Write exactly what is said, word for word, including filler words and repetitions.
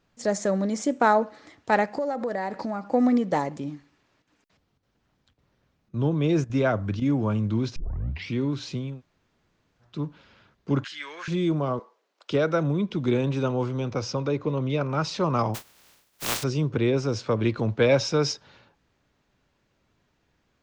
administração municipal para colaborar com a comunidade. No mês de abril, a indústria sentiu sim, porque houve uma queda muito grande da movimentação da economia nacional. Nossas empresas fabricam peças